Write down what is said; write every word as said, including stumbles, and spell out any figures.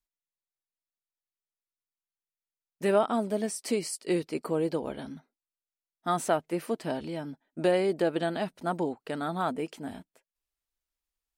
Det var alldeles tyst ute i korridoren. Han satt i fåtöljen, böjd över den öppna boken han hade i knät.